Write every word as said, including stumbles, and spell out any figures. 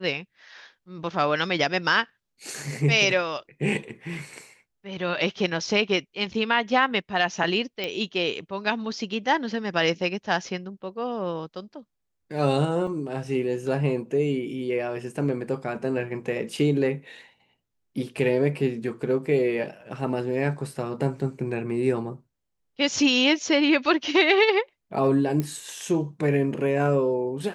tarde. Por favor, no me llame más. Pero, pero es que no sé, que encima llames para salirte y que pongas musiquita, no sé, me parece que estás siendo un poco tonto. Ah, así es la gente y, y a veces también me tocaba tener gente de Chile y créeme que yo creo que jamás me había costado tanto entender mi idioma. Que sí, en serio, ¿por qué? Hablan súper enredado.